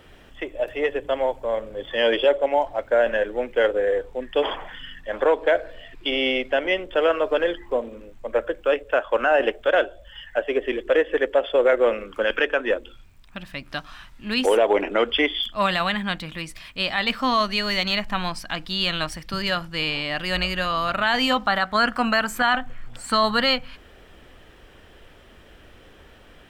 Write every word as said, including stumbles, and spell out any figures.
Sí, así es, estamos con el señor Di Giacomo acá en el búnker de Juntos en Roca y también charlando con él con, con respecto a esta jornada electoral. Así que si les parece le paso acá con, con el precandidato. Perfecto. Luis. Hola, buenas noches. Hola, buenas noches, Luis. Eh, Alejo, Diego y Daniela estamos aquí en los estudios de Río Negro Radio para poder conversar sobre